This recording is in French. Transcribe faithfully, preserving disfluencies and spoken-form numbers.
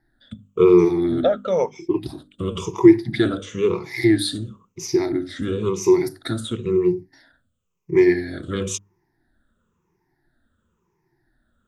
Euh, D'accord. notre, notre coéquipier l'a tué, a réussi, réussi à le tuer, il ne s'en reste qu'un seul ennemi. Mais même si